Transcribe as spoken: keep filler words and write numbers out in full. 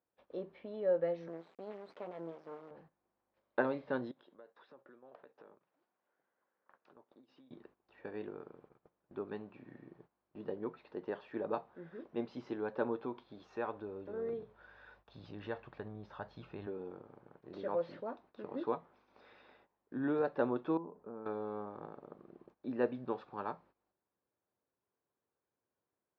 Et puis, euh, bah, je le suis jusqu'à la maison. Alors, il t'indique, bah, tout simplement, en fait, euh, donc ici, tu avais le domaine du, du daimyo, puisque tu as été reçu là-bas, mm-hmm. même si c'est le hatamoto qui sert de... de oui. qui gère toute l'administratif et le... les qui gens reçoit. Qui, qui mm-hmm. reçoit. Le hatamoto, euh, il habite dans ce coin-là.